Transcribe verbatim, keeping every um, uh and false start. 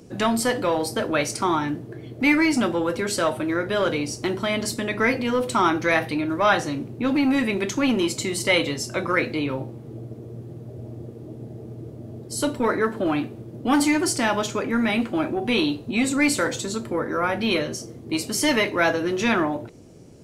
Don't set goals that waste time. Be reasonable with yourself and your abilities, and plan to spend a great deal of time drafting and revising. You'll be moving between these two stages a great deal. Support your point. Once you have established what your main point will be, use research to support your ideas. Be specific rather than general.